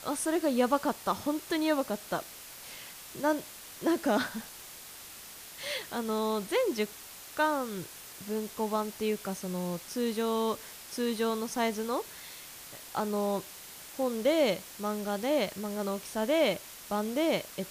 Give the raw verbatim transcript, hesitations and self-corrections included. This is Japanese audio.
あそれがやばかった。本当にやばかった。な、なんかあの全じゅっかん文庫版っていうか、その通常通常のサイズのあの本で漫画で漫画の大きさで版で、えっ